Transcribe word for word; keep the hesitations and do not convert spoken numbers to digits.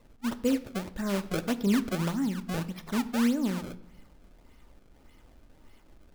This faith is powerful. If I can meet the mind, like it's good for you.